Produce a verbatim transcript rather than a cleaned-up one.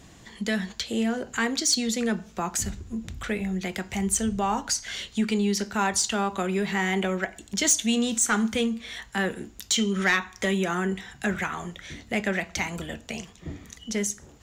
the tail, I'm just using a box of crayon, like a pencil box. You can use a cardstock or your hand, or just we need something uh, to wrap the yarn around, like a rectangular thing. Just